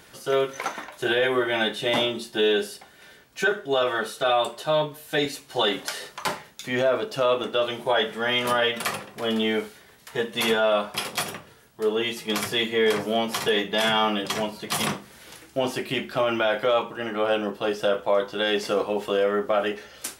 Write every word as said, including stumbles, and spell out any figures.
So today we're going to change this trip lever style tub faceplate. If you have a tub that doesn't quite drain right when you hit the uh, release, you can see here it won't stay down. It wants to keep wants to keep coming back up. We're going to go ahead and replace that part today, so hopefully everybody